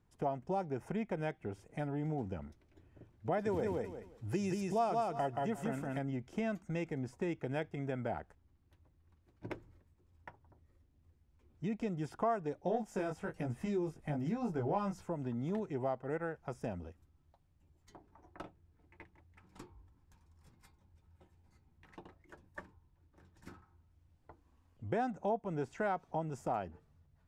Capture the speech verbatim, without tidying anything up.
to unplug the three connectors and remove them. By the way, way these, these plugs, plugs are, are different, different and you can't make a mistake connecting them back. You can discard the old sensor and fuse and use the ones from the new evaporator assembly. Bend open the strap on the side.